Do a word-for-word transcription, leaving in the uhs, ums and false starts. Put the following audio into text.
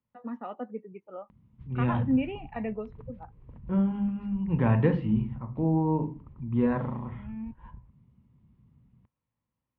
masa otot gitu-gitu loh. Kakak Iya. sendiri ada goals gitu nggak? Mmm, nggak ada sih, aku biar Mmm.